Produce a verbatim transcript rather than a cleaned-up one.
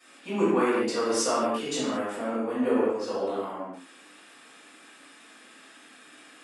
He would wait until he saw the kitchen light from the window of his old home.